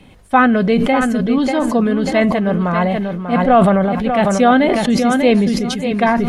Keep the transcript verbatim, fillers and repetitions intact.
Fanno dei test d'uso come un utente normale e provano l'applicazione sui sistemi specificati